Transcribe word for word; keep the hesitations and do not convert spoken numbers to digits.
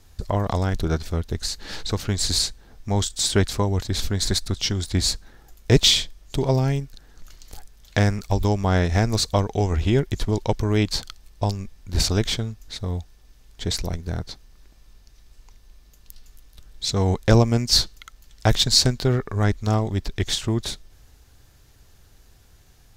are aligned to that vertex. So for instance, most straightforward is for instance to choose this edge to align, and although my handles are over here, it will operate on the selection, so just like that. So element action center right now with extrude